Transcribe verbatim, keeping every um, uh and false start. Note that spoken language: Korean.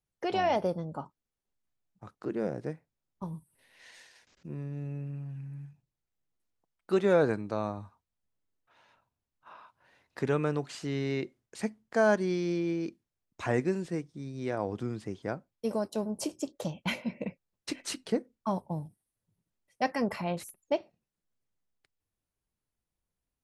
끓여야 어. 되는 거. 아, 끓여야 돼? 어. 음, 끓여야 된다. 그러면 혹시 색깔이 밝은 색이야, 어두운 색이야? 이거 좀 칙칙해. 칙칙해? 어, 어. 약간 칙- 갈색?